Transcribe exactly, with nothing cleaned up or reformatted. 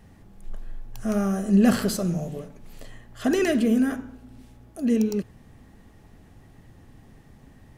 آه نلخص الموضوع. خلينا نجي هنا لل